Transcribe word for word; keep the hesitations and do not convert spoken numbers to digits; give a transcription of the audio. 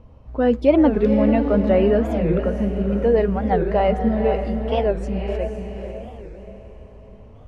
Cualquier matrimonio contraído sin el consentimiento del monarca es nulo y queda sin efecto.